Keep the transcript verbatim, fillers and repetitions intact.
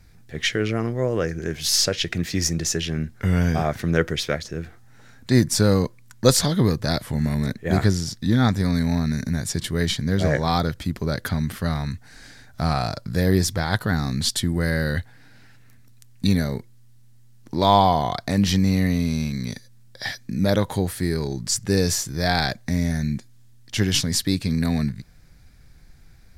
pictures around the world. Like, there's such a confusing decision right. uh, from their perspective. Dude, so let's talk about that for a moment yeah. because you're not the only one in, in that situation. There's right. a lot of people that come from uh, various backgrounds to where, you know, law, engineering, medical fields, this, that, and traditionally speaking, no one